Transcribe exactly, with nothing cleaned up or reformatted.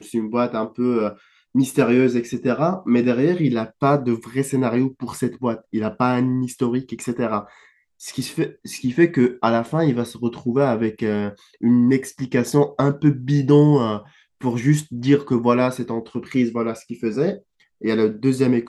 c'est une boîte un peu euh, mystérieuse, et cetera. Mais derrière, il n'a pas de vrai scénario pour cette boîte. Il n'a pas un historique, et cetera. Ce qui se fait, ce qui fait que à la fin, il va se retrouver avec euh, une explication un peu bidon euh, pour juste dire que voilà, cette entreprise, voilà ce qu'il faisait. Et il y a le deuxième